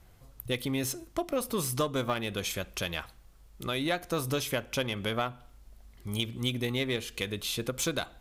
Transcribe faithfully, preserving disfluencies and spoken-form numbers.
jakim jest po prostu zdobywanie doświadczenia. No i jak to z doświadczeniem bywa, nigdy nie wiesz, kiedy ci się to przyda.